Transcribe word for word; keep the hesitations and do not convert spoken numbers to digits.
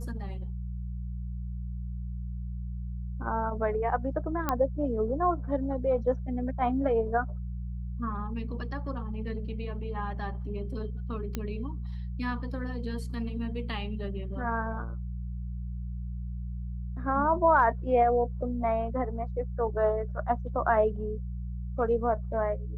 पसंद आएगा। हाँ बढ़िया, अभी तो तुम्हें आदत नहीं होगी ना, उस घर में भी एडजस्ट करने में टाइम लगेगा। हाँ मेरे को पता, पुराने घर की भी अभी याद आती है तो थोड़ी थोड़ी ना, यहाँ पे थोड़ा एडजस्ट करने में भी टाइम लगेगा। हाँ हाँ, वो आती है, वो तुम नए घर में शिफ्ट हो गए तो ऐसे तो आएगी, थोड़ी बहुत तो आएगी।